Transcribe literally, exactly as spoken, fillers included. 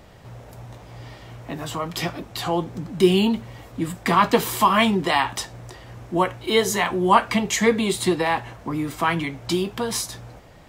And that's what I'm t told, Dean, you've got to find that. What is that? What contributes to that? Where you find your deepest